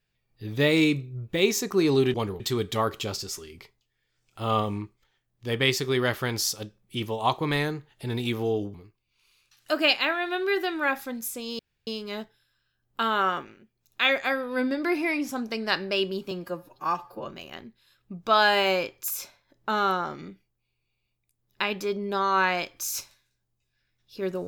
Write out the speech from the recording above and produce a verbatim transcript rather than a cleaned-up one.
They basically alluded Wonder Woman to a dark Justice League. Um, they basically reference an evil Aquaman and an evil woman. Okay, I remember them referencing... Um, I, I remember hearing something that made me think of Aquaman, but um, I did not hear the